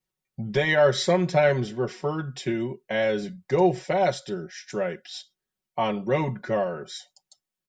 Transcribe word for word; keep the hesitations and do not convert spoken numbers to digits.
They are sometimes referred to as "Go Faster" stripes on road cars.